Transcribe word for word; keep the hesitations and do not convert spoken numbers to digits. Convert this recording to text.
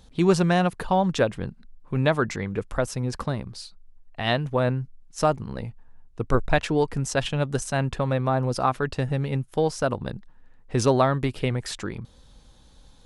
He was a man of calm judgment who never dreamed of pressing his claims, and when, suddenly, the perpetual concession of the San Tome mine was offered to him in full settlement, his alarm became extreme.